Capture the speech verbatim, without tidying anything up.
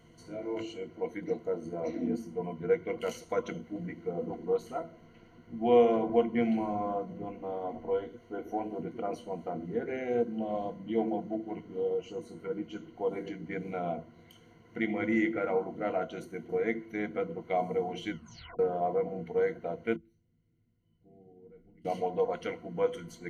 Și profit de ocazia, este domnul director, ca să facem public lucrul ăsta. Vă vorbim de un proiect pe fonduri transfrontaliere. Eu mă bucur și o să felicit colegii din primărie care au lucrat la aceste proiecte, pentru că am reușit să avem un proiect atât cu Republica Moldova, cel cu Bălți,